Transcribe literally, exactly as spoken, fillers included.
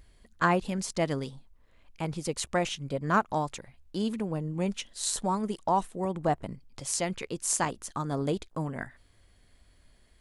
eyed him steadily, and his expression did not alter even when Wrench swung the off-world weapon to center its sights on the late owner.